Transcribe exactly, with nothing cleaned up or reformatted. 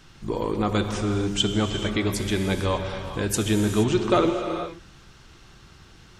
bo nawet przedmioty takiego codziennego, codziennego użytku, ale